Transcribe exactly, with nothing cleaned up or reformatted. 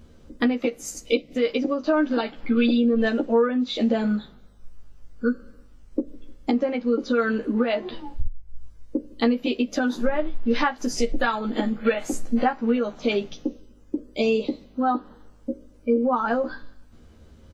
And if it's it uh, it will turn to like green and then orange and then hmm? and then it will turn red. And if it turns red, you have to sit down and rest. That will take a well a while.